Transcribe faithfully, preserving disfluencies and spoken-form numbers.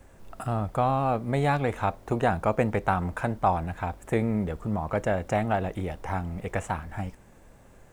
ก็ไม่ยากเลยครับทุกอย่างก็เป็นไปตามขั้นตอนนะครับซึ่งเดี๋ยวคุณหมอก็จะแจ้งรายละเอียดทางเอกสารให้